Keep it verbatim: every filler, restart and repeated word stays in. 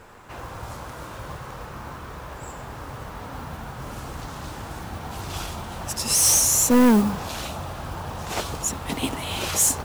It's just so, so many leaves.